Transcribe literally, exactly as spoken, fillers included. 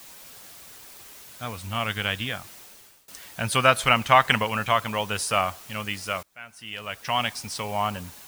That was not a good idea. And so that's what I'm talking about when we're talking about all this, uh, you know, these uh, fancy electronics and so on, and